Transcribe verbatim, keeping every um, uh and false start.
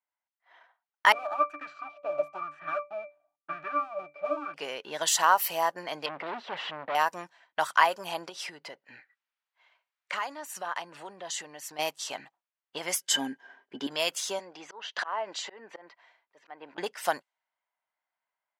Eine Geschichte ist den Zeiten, in denen die Könige ihre Schafherden in den griechischen Bergen noch eigenhändig hüteten. Keines war ein wunderschönes Mädchen. Ihr wisst schon, wie die Mädchen, die so strahlend schön sind, dass man den Blick von